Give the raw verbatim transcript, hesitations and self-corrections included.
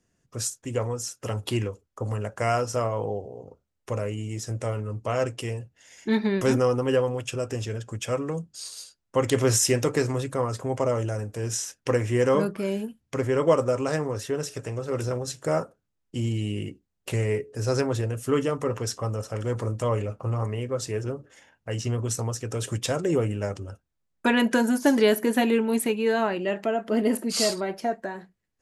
pues digamos, tranquilo, como en la casa o por ahí sentado en un parque. Pues Ujú. no, no me llama mucho la atención escucharlo, porque pues siento que es música más como para bailar, entonces prefiero, Ok. prefiero guardar las emociones que tengo sobre esa música y que esas emociones fluyan, pero pues cuando salgo de pronto a bailar con los amigos y eso, ahí sí me gusta más que todo escucharla y bailarla. Pero entonces tendrías que salir muy seguido a bailar para poder escuchar bachata.